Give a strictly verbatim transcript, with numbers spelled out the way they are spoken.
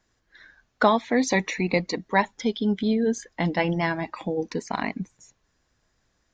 Golfers are treated to breathtaking views and dynamic hole designs.